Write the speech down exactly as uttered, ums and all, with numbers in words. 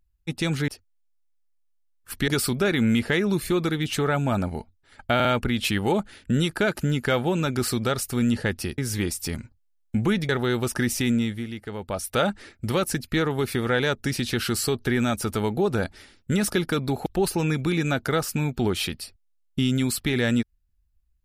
и тем же в государем Михаилу Федоровичу Романову, а при чего никак никого на государство не хотеть известием. Быть первое воскресенье Великого Поста двадцать первого февраля тысяча шестьсот тринадцатого года несколько духов посланы были на Красную площадь, и не успели они